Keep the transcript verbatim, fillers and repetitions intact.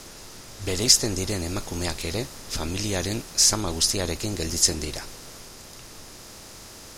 Bereizten diren emakumeak ere familiaren zama guztiarekin gelditzen dira.